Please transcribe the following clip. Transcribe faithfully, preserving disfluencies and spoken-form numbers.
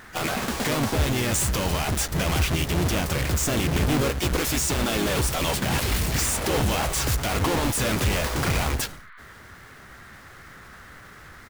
Компания сто ватт. Домашние кинотеатры, солидный выбор и профессиональная установка. сто ватт в торговом центре «Грант».